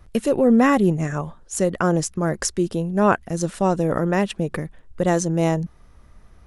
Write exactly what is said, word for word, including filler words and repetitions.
"If it were Mattie now," said honest Mark, speaking not as a father or matchmaker, but as a man.